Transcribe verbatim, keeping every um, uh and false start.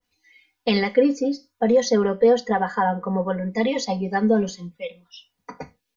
En la crisis, varios europeos trabajaban como voluntarios ayudando a los enfermos.